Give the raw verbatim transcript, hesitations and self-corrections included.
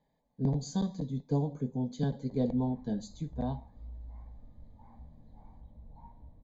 L'enceinte du temple contient également un stupa.